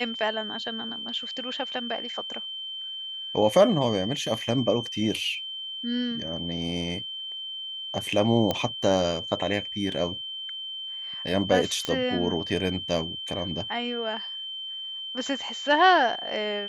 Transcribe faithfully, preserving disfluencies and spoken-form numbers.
ام فعلا عشان انا ما شفتلوش افلام بقالي فتره. هو فعلا هو ما بيعملش افلام بقاله كتير امم. يعني. افلامه حتى فات عليها كتير قوي، ايام بقى اتش بس دبور آم، وطير انت والكلام ده. ايوه، بس تحسها